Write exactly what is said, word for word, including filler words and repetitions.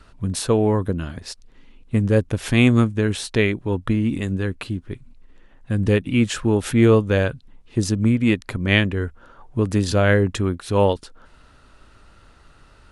when so organized, in that the fame of their state will be in their keeping, and that each will feel that his immediate commander will desire to exalt